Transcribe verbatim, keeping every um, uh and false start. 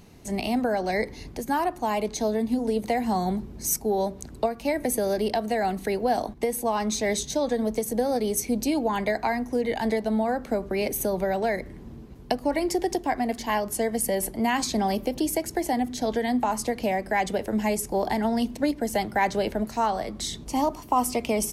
An Amber Alert does not apply to children who leave their home, school, or care facility of their own free will. This law ensures children with disabilities who do wander are included under the more appropriate Silver Alert. According to the Department of Child Services, nationally, fifty-six percent of children in foster care graduate from high school and only three percent graduate from college. To help foster care